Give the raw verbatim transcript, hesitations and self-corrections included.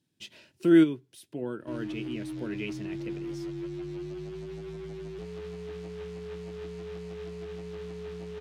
through sport or you know sport adjacent activities.